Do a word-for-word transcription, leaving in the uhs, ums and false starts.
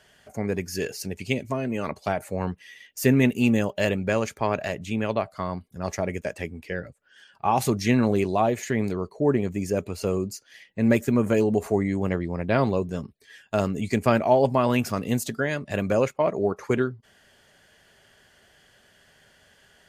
platform that exists. And if you can't find me on a platform, send me an email at embellishpod at gmail dot com, and I'll try to get that taken care of. I also generally live stream the recording of these episodes and make them available for you whenever you want to download them. Um, you can find all of my links on Instagram at embellishpod or Twitter